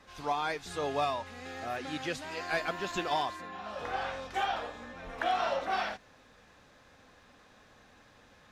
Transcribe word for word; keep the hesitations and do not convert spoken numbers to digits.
thrive so well. Uh, you just, I, I'm just in awe. Go, go, go,